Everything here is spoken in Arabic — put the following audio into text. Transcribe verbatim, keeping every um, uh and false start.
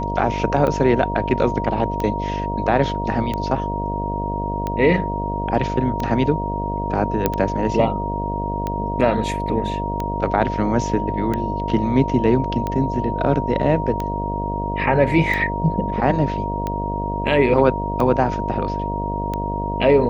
عبد الفتاح الأسري، لا أكيد قصدك على حد تاني. أنت عارف ابن حميدو صح؟ ايه؟ عارف فيلم ابن حميدو بتاع عادل- بتاع إسماعيل ياسين؟ لا لا ما شفتوش. طب عارف الممثل اللي بيقول كلمتي لا يمكن تنزل الأرض أبدا؟ حنفي. حنفي. هو ايوه هو ده عبد الفتاح الأسري. ايوه